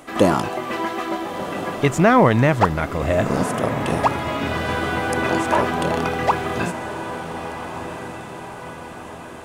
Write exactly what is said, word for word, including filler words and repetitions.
down. It's now or never, knucklehead. Left up, down. Left up, down.